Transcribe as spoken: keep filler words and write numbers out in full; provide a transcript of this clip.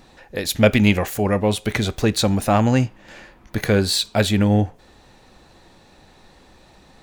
it's maybe nearer four hours because I played some with Amelie. Because, as you know,